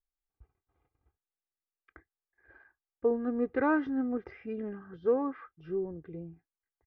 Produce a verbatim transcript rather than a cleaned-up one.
полнометражный мультфильм зов джунглей